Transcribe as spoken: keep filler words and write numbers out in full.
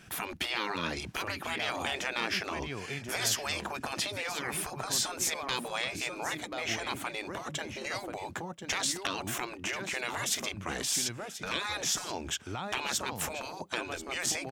From P R I, Public Radio International. This week we continue our focus on Zimbabwe in recognition of an important new book just out from Duke University Press, Lion Songs, Thomas Mapfumo and the Music